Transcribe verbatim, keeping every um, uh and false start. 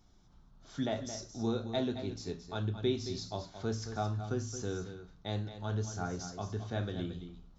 Flats were allocated on the basis of first come first serve and on the size of the family.